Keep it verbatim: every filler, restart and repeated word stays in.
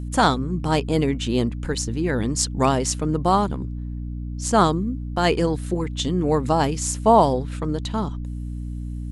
Some, by energy and perseverance, rise from the bottom. Some, by ill fortune or vice, fall from the top.